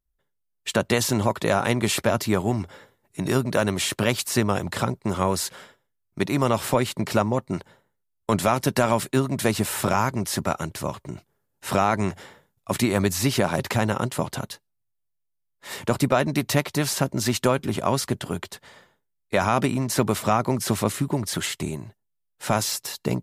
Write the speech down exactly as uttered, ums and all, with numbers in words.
Stattdessen hockte er eingesperrt hier rum, in irgendeinem Sprechzimmer im Krankenhaus, mit immer noch feuchten Klamotten, und wartet darauf, irgendwelche Fragen zu beantworten. Fragen, auf die er mit Sicherheit keine Antwort hat. Doch die beiden Detectives hatten sich deutlich ausgedrückt. Er habe ihnen zur Befragung zur Verfügung zu stehen. Fast denkt